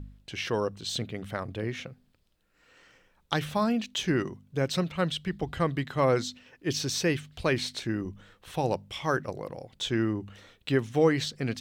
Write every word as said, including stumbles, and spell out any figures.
to shore up the sinking foundation. I find, too, that sometimes people come because it's a safe place to fall apart a little, to give voice in its